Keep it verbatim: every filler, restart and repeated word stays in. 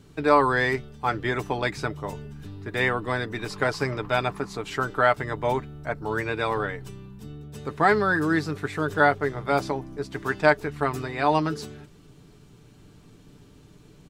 Del Rey on beautiful Lake Simcoe. Today we're going to be discussing the benefits of shrink wrapping a boat at Marina del Rey. The primary reason for shrink wrapping a vessel is to protect it from the elements